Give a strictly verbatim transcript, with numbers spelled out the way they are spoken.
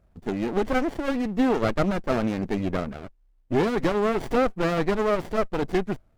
which I'm sure you do. Like, I'm not telling you anything you don't know. Yeah, I got a lot of stuff, man. I got a lot of stuff, but it's interesting.